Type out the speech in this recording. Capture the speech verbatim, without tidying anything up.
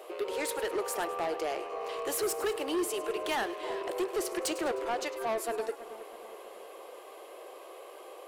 But here's what it looks like by day. This was quick and easy, but again, I think this particular project falls under the